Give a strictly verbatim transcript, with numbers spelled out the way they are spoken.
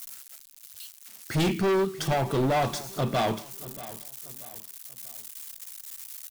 People talk a lot about